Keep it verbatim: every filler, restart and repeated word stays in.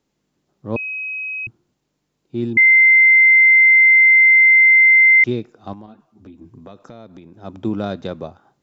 Hilmi Sheikh Ahmad bin Bakar bin Abdullah Jabbar.